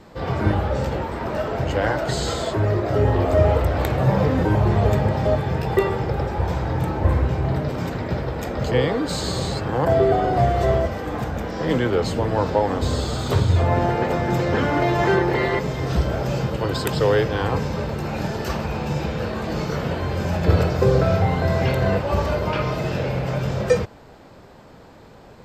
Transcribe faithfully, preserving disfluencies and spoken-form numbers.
Jacks. Kings. No. We can do this. One more bonus. twenty-six oh eight now.